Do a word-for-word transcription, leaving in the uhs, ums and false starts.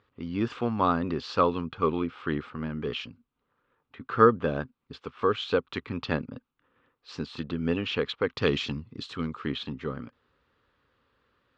A youthful mind is seldom totally free from ambition. To curb that is the first step to contentment, since to diminish expectation is to increase enjoyment.